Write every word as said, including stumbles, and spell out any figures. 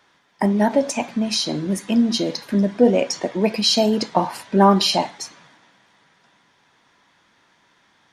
Another technician was injured from the bullet that ricocheted off Blanchette.